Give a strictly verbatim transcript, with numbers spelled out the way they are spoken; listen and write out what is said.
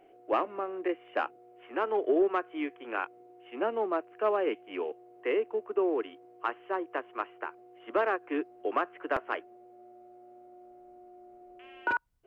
ワンマン列車信濃大町行きが信濃松川駅を定刻通り発車いたしました。しばらくお待ちください。